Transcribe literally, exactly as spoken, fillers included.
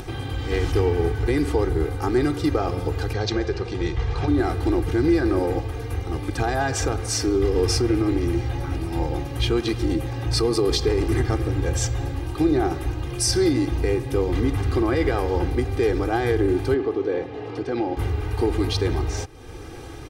えーと、レインフォール、雨の牙を書き始めた時に、今夜このプレミアのあの舞台挨拶をするのにあの正直想像していなかったんです。今夜つい、えーと、この映画を見てもらえるということでとても興奮しています。